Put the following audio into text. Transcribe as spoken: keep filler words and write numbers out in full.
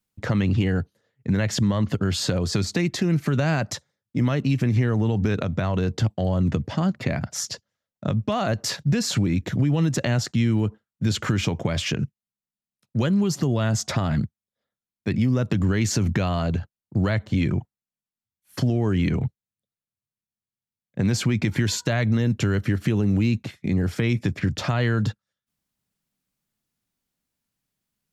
coming here in the next month or so. So stay tuned for that. You might even hear a little bit about it on the podcast. Uh, but this week, we wanted to ask you this crucial question. When was the last time that you let the grace of God wreck you, floor you? And this week, if you're stagnant or if you're feeling weak in your faith, if you're tired,